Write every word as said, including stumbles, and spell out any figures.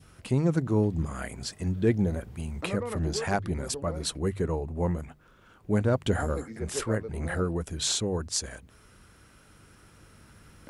King of the Gold Mines, indignant at being kept from his happiness by this wicked old woman, went up to her and, threatening her with his sword, said,